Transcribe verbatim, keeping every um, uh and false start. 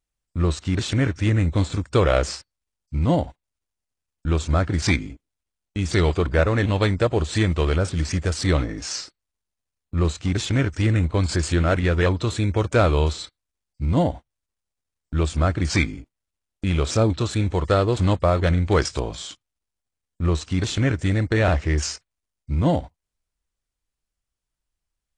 ¿Los Kirchner tienen constructoras? No. Los Macri sí. Y se otorgaron el noventa por ciento de las licitaciones. ¿Los Kirchner tienen concesionaria de autos importados? No. Los Macri sí. Y los autos importados no pagan impuestos. ¿Los Kirchner tienen peajes? No.